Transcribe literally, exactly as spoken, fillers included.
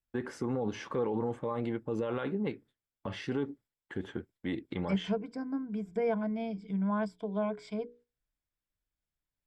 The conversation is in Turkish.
ve kısılma olur, şu kadar olur mu falan gibi pazarlığa girmek aşırı kötü bir E imaj. tabii canım, biz de yani üniversite olarak şey